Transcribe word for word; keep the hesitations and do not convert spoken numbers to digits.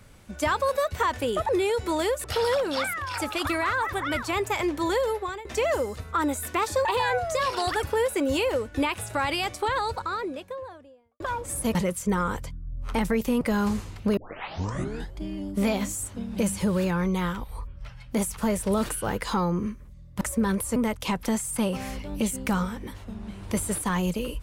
Double the puppy! New Blue's Clues! To figure out what Magenta and Blue want to do on a special and double the clues in you next Friday at twelve on Nickelodeon. Sick, but it's not. Everything go. We. This is who we are now. This place looks like home. Six months that kept us safe is gone. The society